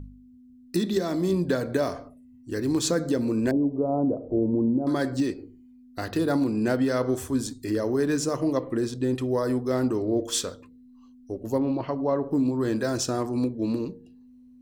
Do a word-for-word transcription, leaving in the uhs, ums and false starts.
Idi Amin Dada yali musajja munnayuganda omunnamagye ate era munnabyabufuzi eyaweerezaako nga pulezidenti wa Uganda owookusatu okuva mu mwaka gwa lukumi mu lwenda nsanvu mu gumu